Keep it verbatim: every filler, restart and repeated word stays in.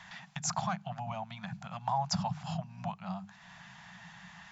it's quite overwhelming, eh, the amount of homework. Uh.